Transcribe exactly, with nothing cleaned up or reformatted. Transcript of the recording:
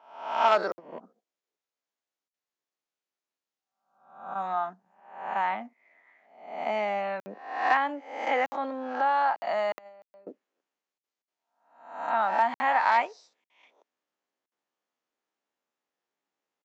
Aduh. Tamam. Ben, e, ben telefonumda e, ben her ay